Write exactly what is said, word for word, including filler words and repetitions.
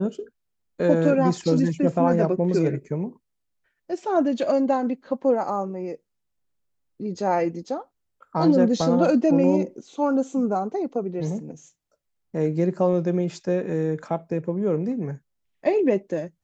Ee, bir Fotoğrafçı sözleşme falan listesine de yapmamız bakıyorum. gerekiyor mu? Ve sadece önden bir kapora almayı rica edeceğim. Onun Ancak dışında bana ödemeyi bunun sonrasından da hı hı, yapabilirsiniz. e, geri kalan ödemeyi işte e, kartla yapabiliyorum değil mi? Elbette.